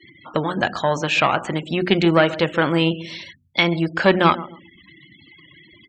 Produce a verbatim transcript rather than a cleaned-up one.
the one that calls the shots. And if you can do life differently and you could not